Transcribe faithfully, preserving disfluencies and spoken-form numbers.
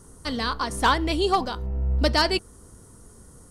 आसान नहीं होगा। बता दे